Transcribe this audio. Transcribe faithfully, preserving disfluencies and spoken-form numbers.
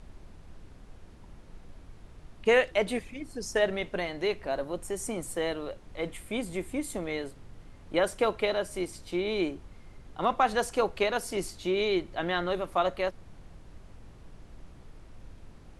Porque é difícil série me prender, cara. Vou te ser sincero, é difícil, difícil mesmo. E as que eu quero assistir, a maior parte das que eu quero assistir, a minha noiva fala que é